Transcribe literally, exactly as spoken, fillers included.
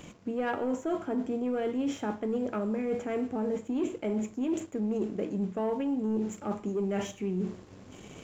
We are also continually sharpening our maritime policies and schemes to meet the evolving needs of the industry.